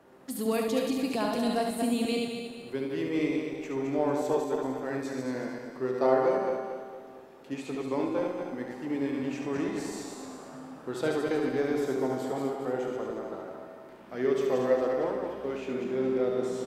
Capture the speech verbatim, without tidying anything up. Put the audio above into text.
Gëzuar certifikatin e vaksinimit. Vendimi që u morë sot në konferencën e kryetarëve kishte të bënte me kthimin e ligjshmërisë për sa i përket mbledhjes së komisionit për rreshtë parlamentare. Ajo çfarë vret dakord, është që mbledhja e